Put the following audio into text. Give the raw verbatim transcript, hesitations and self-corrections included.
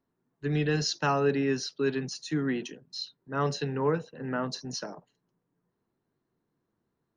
The municipality is split into two regions: Mountain North and Mountain South.